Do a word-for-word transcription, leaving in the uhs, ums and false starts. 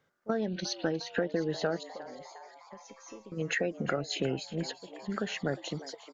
William displays further resourcefulness by succeeding in trade negotiations with English merchants